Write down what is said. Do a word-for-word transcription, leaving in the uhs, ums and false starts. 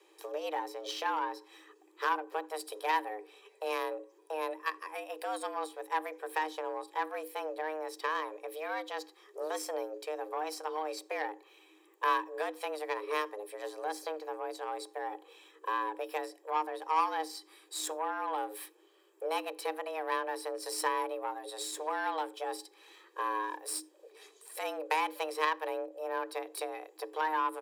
to lead us and show us how to put this together. And and I, I, it goes almost with every profession, almost everything during this time. If you're just listening to the voice of the Holy Spirit, uh, good things are going to happen if you're just listening to the voice of the Holy Spirit. Uh, because while there's all this swirl of negativity around us in society, while there's a swirl of just uh, thing, bad things happening, you know, to, to, to play off of